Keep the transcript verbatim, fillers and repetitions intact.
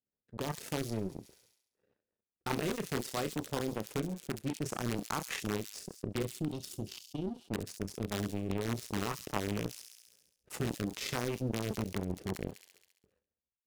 Gott versöhnt. Am Ende von zweiten Korinther fünf gibt es einen Abschnitt, der für das Verständnis des Evangeliums nach Paulus von entscheidender Bedeutung ist.